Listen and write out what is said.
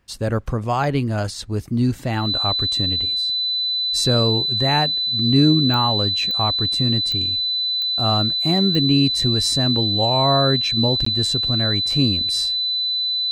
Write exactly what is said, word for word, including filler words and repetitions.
that are providing us with newfound opportunities. So that new knowledge opportunity um, and the need to assemble large multidisciplinary teams